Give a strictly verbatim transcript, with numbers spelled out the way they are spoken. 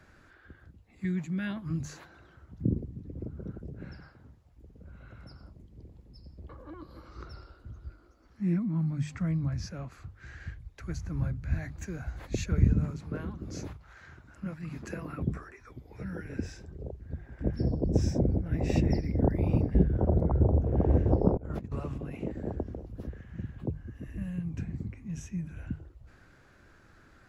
Huge mountains. Yeah, I almost strained myself, twisting my back to show you those mountains. I don't know if you can tell how pretty the water is. It's a nice shade of green, very lovely. And can you see the